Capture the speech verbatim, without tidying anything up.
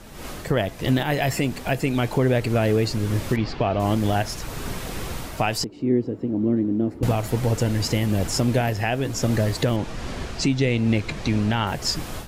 Correct. And I, I think I think my quarterback evaluations have been pretty spot on the last five, six years. I think I'm learning enough about football to understand that some guys have it and some guys don't. C J and Nick do not.